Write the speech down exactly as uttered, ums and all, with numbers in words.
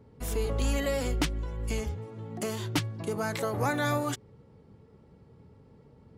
Fedile, eh, eh, ke batla bona o